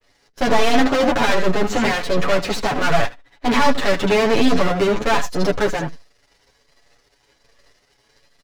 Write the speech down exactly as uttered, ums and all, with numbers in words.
So Diana played the part of a good Samaritan towards her stepmother, and helped her to bear the evil of being thrust into prison.